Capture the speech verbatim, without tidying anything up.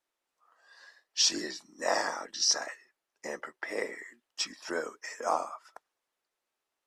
She is now decided and prepared to throw it off.